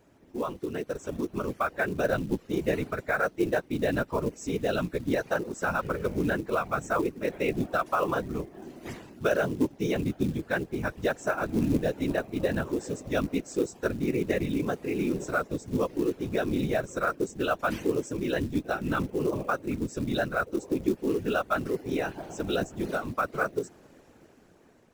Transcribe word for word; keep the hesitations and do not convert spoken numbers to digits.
Uang tunai tersebut merupakan barang bukti dari perkara tindak pidana korupsi dalam kegiatan usaha perkebunan kelapa sawit P T Duta Palma Group. Barang bukti yang ditunjukkan pihak Jaksa Agung Muda Tindak Pidana Khusus Jampitsus terdiri dari lima triliun seratus dua puluh tiga miliar seratus delapan puluh sembilan juta enam puluh empat ribu sembilan ratus tujuh puluh delapan rupiah, sebelas juta empat ratus